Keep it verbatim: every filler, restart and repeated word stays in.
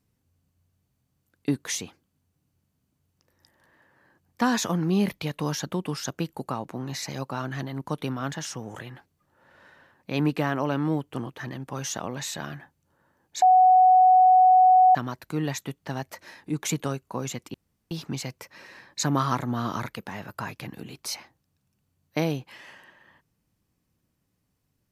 Yksi. Taas on Mirtja tuossa tutussa pikkukaupungissa, joka on hänen kotimaansa suurin. Ei mikään ole muuttunut hänen poissa ollessaan. Samat kyllästyttävät, yksitoikkoiset ihmiset, sama harmaa arkipäivä kaiken ylitse. Ei,